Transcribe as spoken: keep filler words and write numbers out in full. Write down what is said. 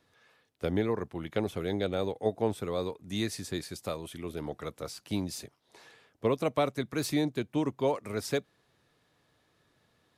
También los republicanos habrían ganado o conservado dieciséis estados y los demócratas quince. Por otra parte, el presidente turco Recep